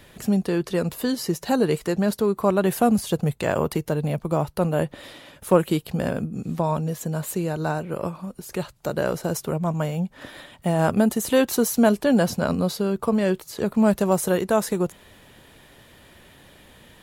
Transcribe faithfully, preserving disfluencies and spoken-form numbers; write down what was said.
liksom inte ut rent fysiskt heller riktigt. Men jag stod och kollade i fönstret mycket och tittade ner på gatan där folk gick med barn i sina selar och skrattade och så här stora mammagäng. Eh, men till slut så smälte den där snön och så kom jag ut. Jag kommer ihåg att jag var sådär, idag ska jag gå